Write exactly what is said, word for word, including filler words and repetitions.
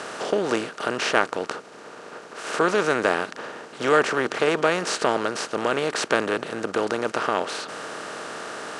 wholly unshackled. Further than that, you are to repay by installments the money expended in the building of the house.